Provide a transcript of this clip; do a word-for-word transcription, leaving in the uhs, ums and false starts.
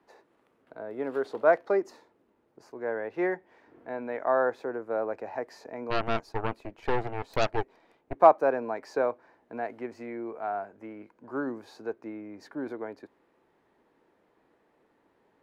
uh, universal backplate, this little guy right here, and they are sort of uh, like a hex angle on that, so once you've chosen your socket, you pop that in like so, and that gives you uh, the grooves that the screws are going to